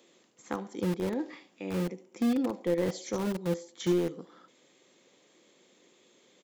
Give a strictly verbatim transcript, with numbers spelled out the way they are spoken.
South India, and the theme of the restaurant was jail.